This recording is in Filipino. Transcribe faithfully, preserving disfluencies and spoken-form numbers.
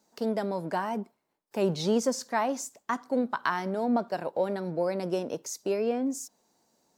Kingdom of God, kay Jesus Christ at kung paano magkaroon ng born-again experience,